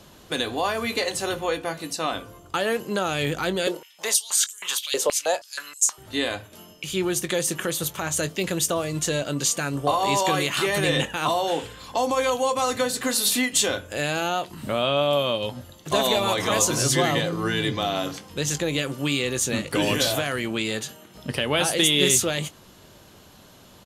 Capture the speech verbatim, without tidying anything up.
Minute, why are we getting teleported back in time? I don't know. I mean, this was Scrooge's place, wasn't it? And yeah. He was the ghost of Christmas past. I think I'm starting to understand what oh, is going to be I happening get it. now. Oh, oh my God! What about the ghost of Christmas future? Yeah. Oh. Don't forget oh about my God! This is well. going to get really mad. This is going to get weird, isn't it? God. It's yeah. very weird. Okay, where's uh, the? It's this way.